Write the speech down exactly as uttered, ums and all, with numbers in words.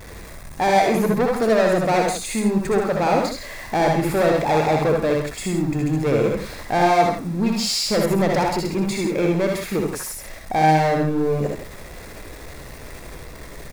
uh, is the book that I was about to talk about uh, before I, I got back to Dudu there, uh, which has been adapted into a Netflix um,